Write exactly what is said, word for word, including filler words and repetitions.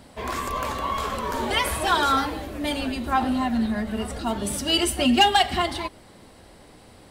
This song, many of you probably haven't heard, but it's called The Sweetest Thing. Y'all like country?